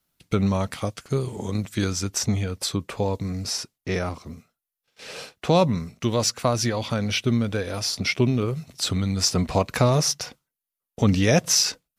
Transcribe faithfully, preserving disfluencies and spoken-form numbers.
Ich bin Marc Radke und wir sitzen hier zu Torbens Ehren. Torben, du warst quasi auch eine Stimme der ersten Stunde, zumindest im Podcast. Und jetzt